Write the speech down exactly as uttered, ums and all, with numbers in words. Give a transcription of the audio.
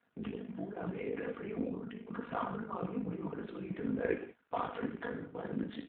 பூராவே referee உங்களுக்கு சாதகமாகவே முடிவுகளை சொல்லிட்டு இருந்தாரு. பாத்திரங்கள் வந்துச்சு.